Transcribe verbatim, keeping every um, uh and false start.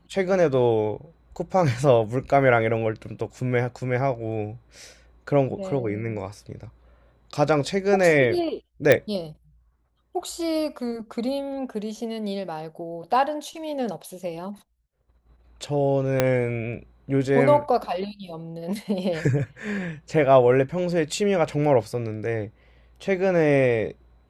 최근에도 쿠팡에서 물감이랑 이런 걸 좀 또 구매 구매하고 그런 거 그러고 네. 있는 것 같습니다. 가장 최근에 혹시, 네. 예. 혹시 그 그림 그리시는 일 말고 다른 취미는 없으세요? 저는 요즘 본업과 관련이 없는, 예. 제가 원래 평소에 취미가 정말 없었는데 최근에